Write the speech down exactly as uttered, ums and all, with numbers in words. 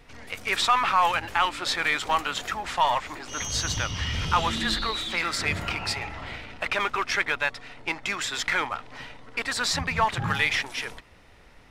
If somehow an Alpha Series wanders too far from his little sister, our physical failsafe kicks in. A chemical trigger that induces coma. It is a symbiotic relationship.